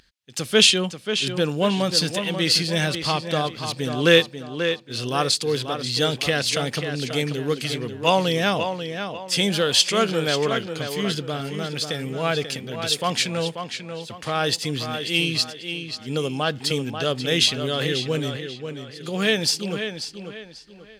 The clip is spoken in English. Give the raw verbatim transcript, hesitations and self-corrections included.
It's official. It's official. It's been one month since the N B A season has popped up. It's been lit. There's a lot of stories about these young cats trying to come up in the game. The rookies are balling out. Teams are struggling that we're like confused about and not understanding why they can't. They're dysfunctional. Surprise teams in the East. You know the my team, the Dub Nation. We're out here winning. Go ahead and you know.